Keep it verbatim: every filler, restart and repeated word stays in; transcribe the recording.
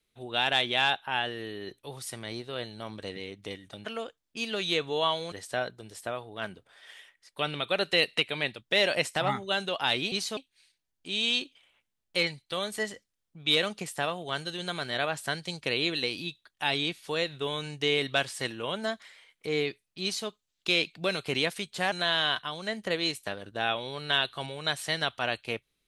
jugar allá al... Oh, se me ha ido el nombre de, del donde y lo llevó a un... está- donde estaba jugando. Cuando me acuerdo te, te comento, pero estaba Ajá. jugando ahí hizo- y entonces vieron que estaba jugando de una manera bastante increíble y ahí fue donde el Barcelona eh, hizo que, bueno, quería fichar a, a una entrevista, ¿verdad? Una, como una cena para que